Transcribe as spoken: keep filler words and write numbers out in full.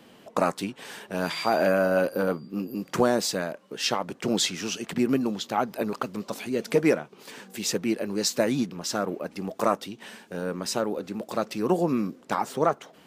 ديمقراطي توانسة، الشعب التونسي جزء كبير منه مستعد أن يقدم تضحيات كبيرة في سبيل أن يستعيد مساره الديمقراطي مساره الديمقراطي رغم تعثراته.